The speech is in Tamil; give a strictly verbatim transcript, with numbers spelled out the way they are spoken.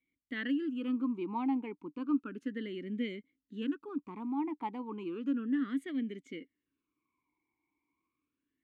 தரையில் இறங்கும் விமானங்கள் புத்தகம் படிச்சதுல இருந்து எனக்கும் தரமான கதை ஒண்ணு எழுதணும்னு ஆசை வந்துருச்சு.